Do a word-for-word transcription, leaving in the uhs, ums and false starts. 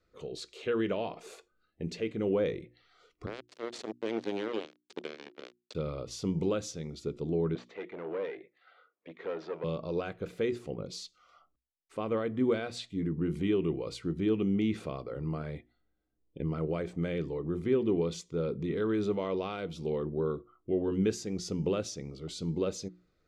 carried off and taken away. There's some things in your life today, uh, some blessings that the Lord has taken away because of a, a lack of faithfulness. Father, I do ask you to reveal to us, reveal to me, Father, and my and my wife May, Lord, reveal to us the, the areas of our lives, Lord, where, where we're missing some blessings or some blessings